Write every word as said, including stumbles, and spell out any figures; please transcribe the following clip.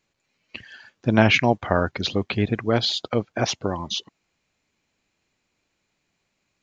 The national park is located west of Esperance.